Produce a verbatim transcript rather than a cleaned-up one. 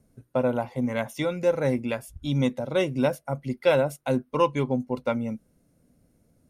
para la generación de reglas y meta-reglas aplicadas al propio comportamiento.